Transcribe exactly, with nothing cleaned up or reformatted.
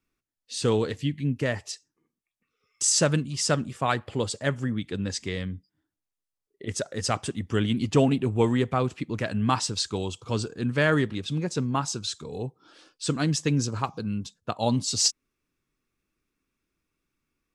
So if you can get seventy, seventy-five plus every week in this game, it's it's absolutely brilliant. You don't need to worry about people getting massive scores, because invariably, if someone gets a massive score, sometimes things have happened that aren't sustainable.